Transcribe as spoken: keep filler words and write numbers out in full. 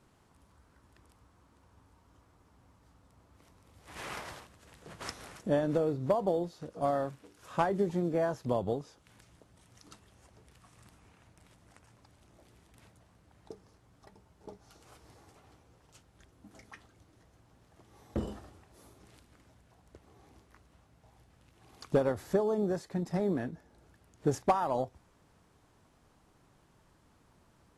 And those bubbles are hydrogen gas bubbles. That are filling this containment, this bottle,